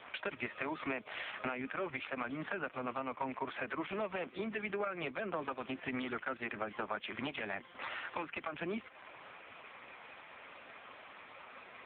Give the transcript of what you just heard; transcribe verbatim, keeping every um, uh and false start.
czterdziesty ósmy. Na jutro w Wiśle Malince zaplanowano konkurs drużynowy. Indywidualnie będą zawodnicy mieli okazję rywalizować w niedzielę. Polskie Panczynistki